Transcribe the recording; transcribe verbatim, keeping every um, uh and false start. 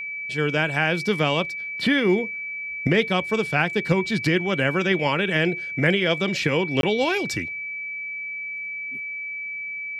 that has developed to make up for the fact that coaches did whatever they wanted, and many of them showed little loyalty.